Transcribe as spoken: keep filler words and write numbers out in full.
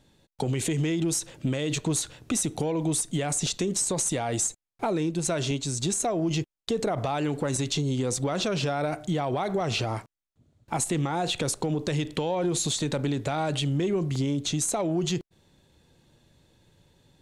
como enfermeiros, médicos, psicólogos e assistentes sociais, além dos agentes de saúde que trabalham com as etnias Guajajara e Auaguajá. As temáticas como território, sustentabilidade, meio ambiente e saúde